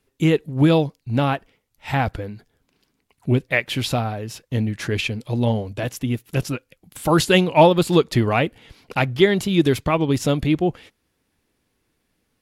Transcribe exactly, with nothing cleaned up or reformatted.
It will not happen with exercise and nutrition alone. That's the that's the first thing all of us look to, right? I guarantee you there's probably some people